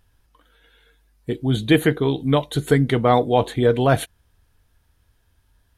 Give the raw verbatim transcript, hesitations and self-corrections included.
It was difficult not to think about what he had left.